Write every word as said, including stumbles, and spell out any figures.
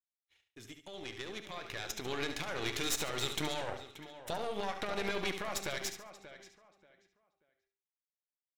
is the only daily podcast devoted entirely to the stars of tomorrow. Follow Locked On M L B Prospects